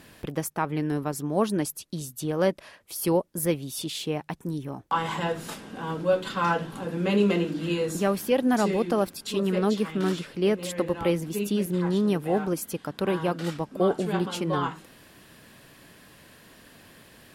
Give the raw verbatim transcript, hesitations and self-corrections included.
предоставленную возможность и сделает все зависящее от нее. Я усердно работала в течение многих-многих лет, чтобы произвести изменения в области, которой я глубоко увлечена.